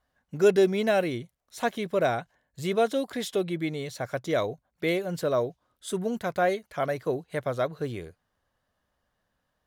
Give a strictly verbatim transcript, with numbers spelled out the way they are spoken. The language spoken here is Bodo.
गोदोमिनारि साखिफोरा जिबाजौ खृष्टगिबिनि साखाथियाव बे ओनसोलाव सुबुंथाथाय थानायखौ हेफाजाब होयो।